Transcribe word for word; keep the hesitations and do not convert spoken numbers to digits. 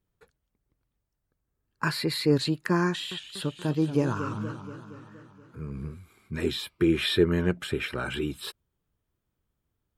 Asi si říkáš, co tady dělám. Nejspíš si mi nepřišla říct,